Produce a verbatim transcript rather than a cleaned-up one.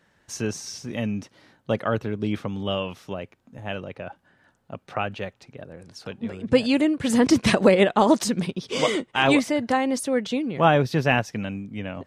and like Arthur Lee from Love like had like a a project together. That's what. But, but you didn't present it that way at all to me. Well, I, you said Dinosaur Junior Well, I was just asking, and you know,